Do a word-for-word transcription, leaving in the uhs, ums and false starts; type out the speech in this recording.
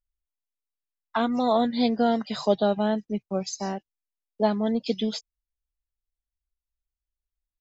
اما آن هنگام که خداوند می‌پرسد زمانی که دوست